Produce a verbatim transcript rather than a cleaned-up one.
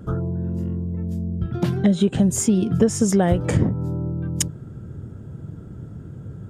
As you can see, this is like